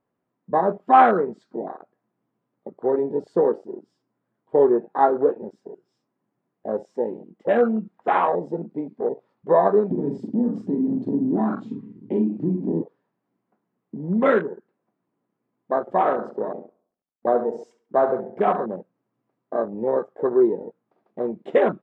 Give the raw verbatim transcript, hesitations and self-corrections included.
by a firing squad, according to sources, quoted eyewitnesses as saying ten thousand people brought into a sports stadium to watch eight people murdered by firing squad, by the, by the government of North Korea. And Kim